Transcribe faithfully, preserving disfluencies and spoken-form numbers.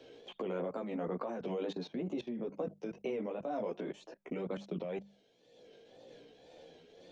Põleva kaminaga kahetoalises veidis viivad mõtted eemale päevatööst, lõõgastuda